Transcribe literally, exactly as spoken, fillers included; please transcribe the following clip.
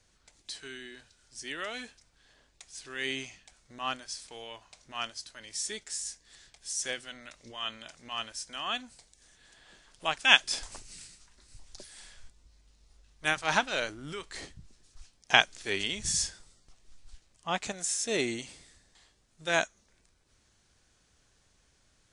two, zero. three minus four minus twenty-six. seven, one minus nine. Like that. Now if I have a look at these, I can see that